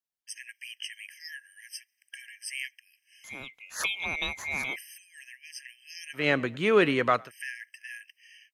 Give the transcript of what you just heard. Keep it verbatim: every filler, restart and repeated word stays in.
It's gonna be Jimmy Carter. That's a good example. Before there wasn't a lot of ambiguity about the fact that